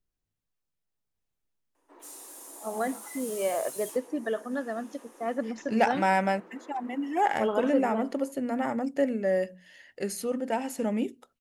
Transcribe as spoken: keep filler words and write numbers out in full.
هو انت جددتي البلكونه زي ما انت كنت عايزه بنفس لا، الديزاين ما ما نفعش اعملها. ولا كل غيرتي اللي الديزاين؟ عملته بس ان انا عملت ال- السور بتاعها سيراميك.